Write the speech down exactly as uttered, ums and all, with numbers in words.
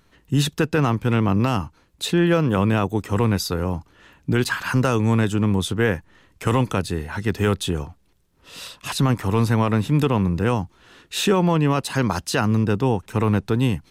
이십 대 때 남편을 만나 칠 년 연애하고 결혼했어요. 늘 잘한다 응원해주는 모습에 결혼까지 하게 되었지요. 하지만 결혼 생활은 힘들었는데요. 시어머니와 잘 맞지 않는데도 결혼했더니